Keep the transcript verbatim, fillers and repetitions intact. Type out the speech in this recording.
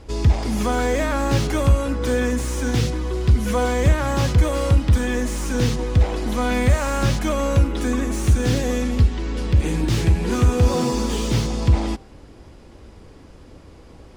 Vai acontecer, vai acontecer, vai acontecer entre nós.